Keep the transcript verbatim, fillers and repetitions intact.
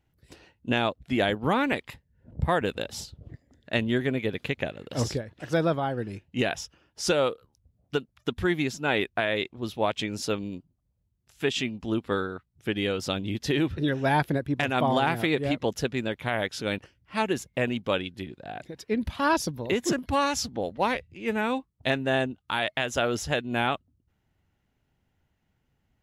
Now, the ironic part of this, and you're going to get a kick out of this. Okay, because I love irony. Yes. So the the previous night, I was watching some fishing blooper videos on YouTube. And you're laughing at people And I'm laughing out. at yep. people tipping their kayaks going, how does anybody do that? It's impossible. It's impossible. Why, you know? And then I, as I was heading out,